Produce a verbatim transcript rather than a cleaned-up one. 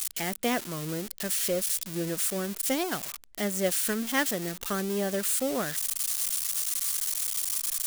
At that moment, a fifth uniform fell, as if from heaven upon the other four.